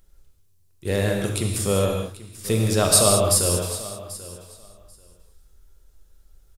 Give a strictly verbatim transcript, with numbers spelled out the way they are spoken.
Yeah, looking for things outside myself.